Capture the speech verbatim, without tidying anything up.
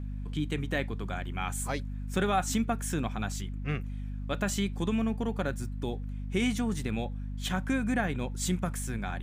聞いてみたいことがあります。はい、それは心拍数の話。うん、私子供の頃からずっと平常時でもひゃくぐらいの心拍数があり